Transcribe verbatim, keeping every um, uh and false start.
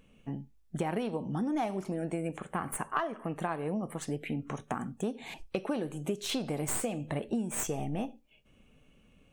di arrivo, ma non è ultimo in ordine di importanza, al contrario è uno forse dei più importanti, è quello di decidere sempre insieme